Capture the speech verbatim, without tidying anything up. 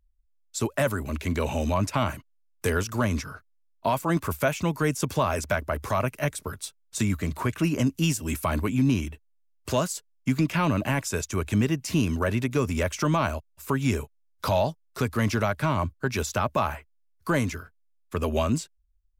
so everyone can go home on time. There's Grainger, offering professional-grade supplies backed by product experts so you can quickly and easily find what you need. Plus, you can count on access to a committed team ready to go the extra mile for you. Call, click Grainger dot com, or just stop by. Grainger, for the ones